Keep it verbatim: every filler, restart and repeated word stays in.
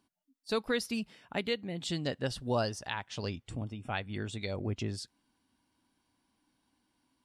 So, Christy, I did mention that this was actually twenty-five years ago, which is